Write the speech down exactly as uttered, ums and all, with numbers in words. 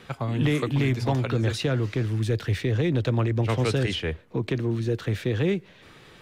Les, les banques commerciales auxquelles vous vous êtes référé, notamment les banques françaises auxquelles vous vous êtes référé,